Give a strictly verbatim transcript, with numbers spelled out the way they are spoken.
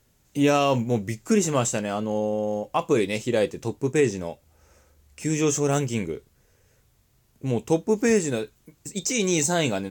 いやー、もうびっくりしましたね。あのーアプリね、開いてトップページの急上昇ランキング。もうトップページのいちい、にい、さんいがね、